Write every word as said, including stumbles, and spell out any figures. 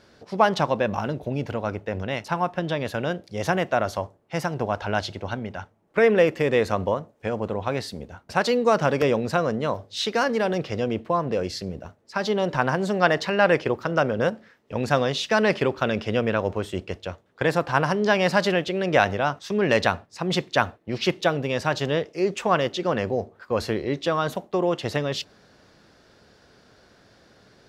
후반 작업에 많은 공이 들어가기 때문에 상업 현장에서는 예산에 따라서 해상도가 달라지기도 합니다. 프레임 레이트에 대해서 한번 배워보도록 하겠습니다. 사진과 다르게 영상은요, 시간이라는 개념이 포함되어 있습니다. 사진은 단 한순간의 찰나를 기록한다면은 영상은 시간을 기록하는 개념이라고 볼 수 있겠죠. 그래서 단 한 장의 사진을 찍는 게 아니라 이십사 장, 삼십 장, 육십 장 등의 사진을 일 초 안에 찍어내고 그것을 일정한 속도로 재생을 시...